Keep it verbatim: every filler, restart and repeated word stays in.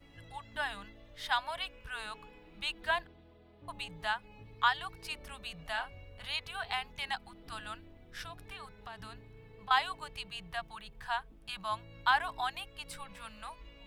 উড্ডয়ন, সামরিক প্রয়োগ, বিজ্ঞান ও বিদ্যা, আলোকচিত্রবিদ্যা, রেডিও অ্যান্টেনা উত্তোলন, শক্তি উৎপাদন, বায়ুগতিবিদ্যা পরীক্ষা এবং আরও অনেক কিছুর জন্য